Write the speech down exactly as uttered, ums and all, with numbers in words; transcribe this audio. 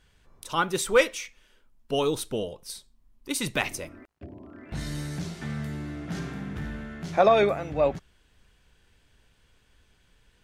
Time to switch. Boyle Sports. This is betting. Hello and welcome.